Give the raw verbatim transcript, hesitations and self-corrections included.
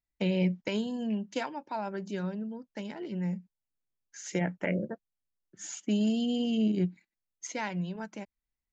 É, tem, que é uma palavra de ânimo, tem ali, né? Se até se, se anima, tem.